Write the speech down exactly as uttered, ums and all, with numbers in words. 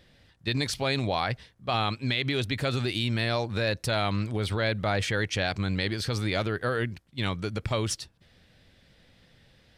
Didn't explain why. Um, maybe it was because of the email that um, was read by Sherry Chapman. Maybe it's because of the other, or you know, the, the post.